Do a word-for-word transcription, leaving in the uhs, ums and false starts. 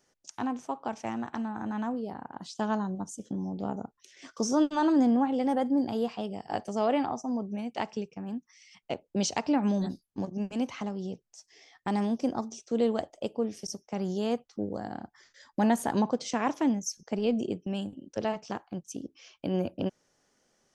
انا بفكر فعلا، انا انا ناويه اشتغل على نفسي في الموضوع ده، خصوصا ان انا من النوع اللي انا بدمن اي حاجه. تصوري انا اصلا مدمنه اكل كمان، مش اكل عموما، مدمنه حلويات. انا ممكن افضل طول الوقت اكل في سكريات و... وانا س... ما كنتش عارفه ان السكريات دي ادمان. طلعت لا، انتي ان